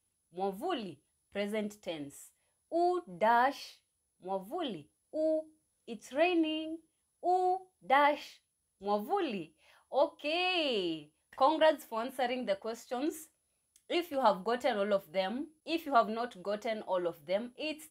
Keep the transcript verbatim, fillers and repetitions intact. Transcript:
mwavuli, present tense. U dash, mwavuli. U, it's raining. U dash, mwavuli. Okay. Congrats for answering the questions. If you have gotten all of them, if you have not gotten all of them, it's